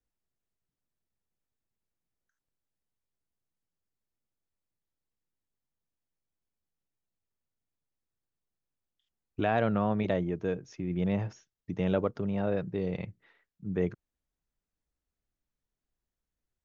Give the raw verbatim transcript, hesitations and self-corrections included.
Claro, no, mira, yo te, si vienes, si tienes la oportunidad de, de, de